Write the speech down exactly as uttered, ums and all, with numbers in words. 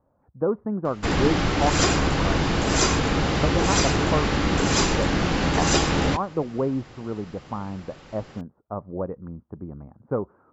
Those things are good talking points, but they're not the first. They aren't the ways to really define the essence of what it means to be a man. So